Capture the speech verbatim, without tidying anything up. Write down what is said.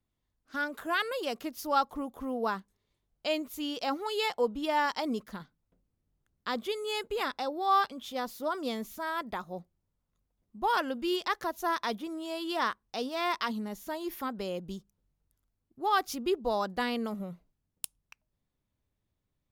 Hankra no yɛ ketewa kurukuruwa, enti ɛho yɛ obiara anika. Adwinneɛ bi a ɛwɔ ntweasoɔ mmiɛnsa da hɔ. Bɔɔlo bi akata adwinneɛ yi a ɛyɛ ahenesan yi fa baabi. Wɔɔkye bi bɔ dan no ho.